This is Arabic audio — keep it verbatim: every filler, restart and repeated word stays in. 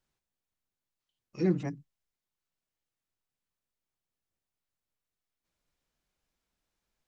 ينفع.